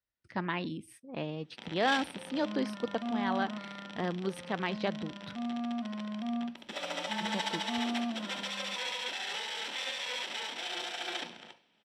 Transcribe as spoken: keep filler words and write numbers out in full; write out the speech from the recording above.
Música mais, eh, de criança, assim, ou tu escuta com ela, hã, música mais de adulto? De adulto.